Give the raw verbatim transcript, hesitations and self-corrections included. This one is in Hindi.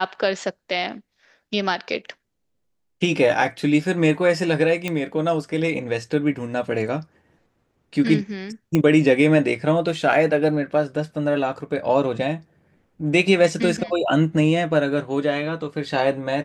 आप कर सकते हैं ये मार्केट। ठीक है, एक्चुअली फिर मेरे को ऐसे लग रहा है कि मेरे को ना उसके लिए इन्वेस्टर भी ढूंढना पड़ेगा, क्योंकि हम्म हम्म। इतनी बड़ी जगह मैं देख रहा हूँ, तो शायद अगर मेरे पास दस पंद्रह लाख रुपए और हो जाएं। देखिए, वैसे तो हम्म इसका हम्म। कोई अंत नहीं है, पर अगर हो जाएगा तो फिर शायद मैं